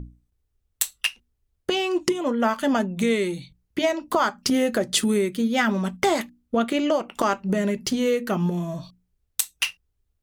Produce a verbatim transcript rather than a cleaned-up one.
Ping tino loke mage. Pien kot tie ka chwe ki yamo matek. Waki lot kot bene tie ka mo.